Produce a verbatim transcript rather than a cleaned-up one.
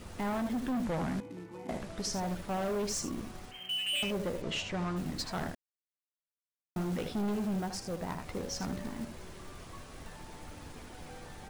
Alan had been born beside a faraway sea. All of it was strong in his heart, but he knew he must go back to it sometime.